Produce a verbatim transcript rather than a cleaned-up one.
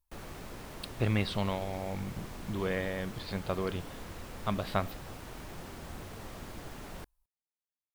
per me sono due presentatori abbastanza